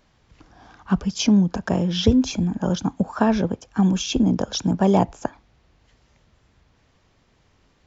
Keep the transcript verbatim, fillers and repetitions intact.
А почему такая женщина должна ухаживать, а мужчины должны валяться?